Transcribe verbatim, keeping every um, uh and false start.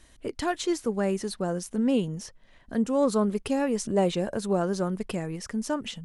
It touches the ways as well as the means, and draws on vicarious leisure as well as on vicarious consumption.